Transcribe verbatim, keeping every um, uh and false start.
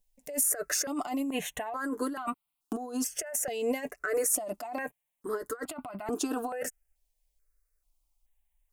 ते सक्षम आणि निश्ठावान गुलाम मुईझच्या सैन्यात आणि सरकारात महत्वाच्या पदांचेर वयर